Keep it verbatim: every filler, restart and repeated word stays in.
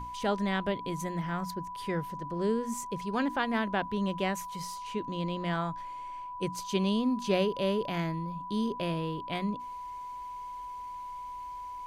Sheldon Abbott is in the house with Cure for the Blues. If you want to find out about being a guest, just shoot me an email. It's Janine, J A N E A N E.